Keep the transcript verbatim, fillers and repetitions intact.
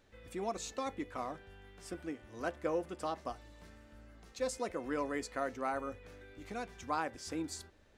If you want to stop your car, simply let go of the top button. Just like a real race car driver, you cannot drive the same speed